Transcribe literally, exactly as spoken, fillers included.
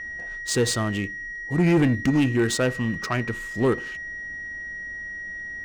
says Sanji. What are you even doing here aside from trying to flirt?